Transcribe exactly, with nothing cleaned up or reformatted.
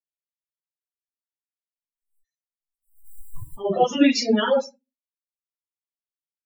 El cos original